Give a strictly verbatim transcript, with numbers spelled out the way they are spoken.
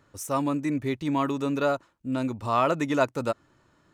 ಹೊಸಾ ಮಂದಿನ್ ಭೇಟಿ ಮಾಡೂದಂದ್ರ ನಂಗ್ ಭಾಳ ದಿಗಿಲಾಗ್ತದ.